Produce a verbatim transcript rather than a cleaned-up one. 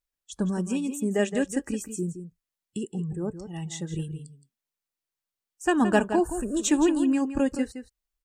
что младенец не дождется Кристин и умрет раньше времени. Сам Огарков ничего не имел против.